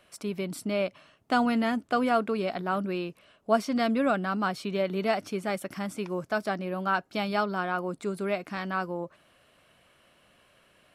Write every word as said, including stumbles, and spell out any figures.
Stevens နဲ့တန်ဝန်ထမ်းသုံးယောက်တို့ရဲ့အလောင်းတွေဝါရှင်တန်မြို့တော်နားမှာရှိတဲ့လေတပ်အခြေစိုက်စခန်းစီကိုတောက်ကြနေတော့ကပြန်ရောက်လာတာကိုကြိုဆိုတဲ့အခမ်းအနားကို